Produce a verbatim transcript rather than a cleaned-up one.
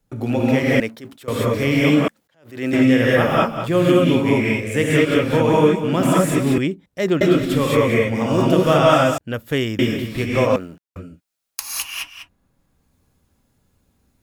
Gumo Kenya ni Kipchoge Keino, Catherine Ndereba, John Ngugi, Ezekiel Boy, Moses Rui, Edward Kipchoge, Mahmoud Abbas na Faith Kipyegon.